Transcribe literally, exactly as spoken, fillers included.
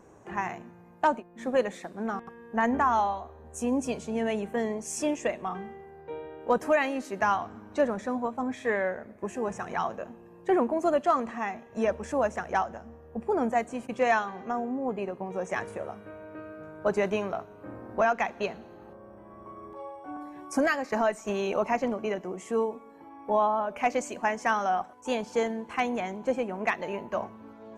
态到底是为了什么呢？难道仅仅是因为一份薪水吗？我突然意识到，这种生活方式不是我想要的，这种工作的状态也不是我想要的。我不能再继续这样漫无目的的工作下去了。我决定了，我要改变。从那个时候起，我开始努力的读书，我开始喜欢上了健身、攀岩这些勇敢的运动。